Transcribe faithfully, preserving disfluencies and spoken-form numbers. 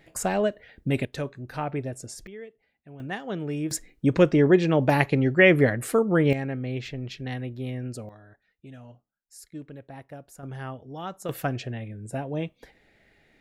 exile it, make a token copy that's a spirit, and when that one leaves, you put the original back in your graveyard for reanimation shenanigans or, you know, scooping it back up somehow. Lots of fun shenanigans that way.